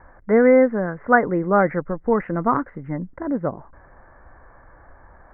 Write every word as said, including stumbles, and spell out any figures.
There is a slightly larger proportion of oxygen, that is all.